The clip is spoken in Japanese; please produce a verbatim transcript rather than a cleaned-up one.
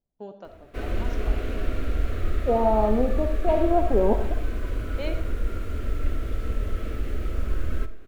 通ったとかってありますか？いやー、めちゃくちゃありますよ。え